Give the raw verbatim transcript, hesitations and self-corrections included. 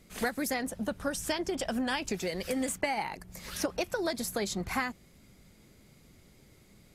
represents the percentage of nitrogen in this bag. So if the legislation passes,